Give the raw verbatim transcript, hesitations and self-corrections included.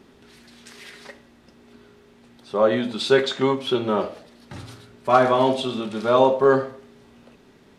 So I used the six scoops and the five ounces of developer.